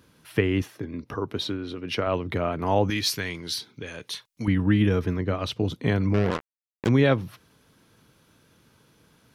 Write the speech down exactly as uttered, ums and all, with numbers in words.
faith and purposes of a child of God and all these things that we read of in the Gospels and more. And we have